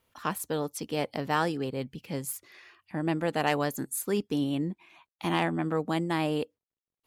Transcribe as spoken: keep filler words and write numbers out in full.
hospital to get evaluated because I remember that I wasn't sleeping. And I remember one night